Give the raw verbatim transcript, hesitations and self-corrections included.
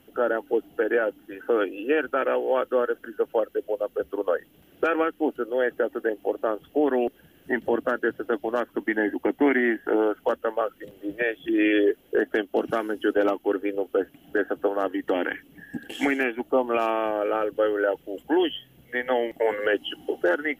care am fost speriați ieri, dar au a doua repriză foarte bună pentru noi. Dar v-am spus, nu este atât de important scorul, important este să cunoască bine jucătorii, să scoată maxim din ei și este important meciul de la Corvinu pe, pe săptămâna viitoare. Mâine jucăm la, la Alba Iulia cu Cluj, din nou un meci puternic,